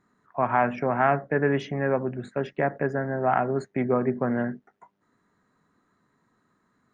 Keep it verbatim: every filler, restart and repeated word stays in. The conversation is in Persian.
خواهر شوهر بره بشینه و با دوستاش گپ بزنه و عروس بیگاری کنه.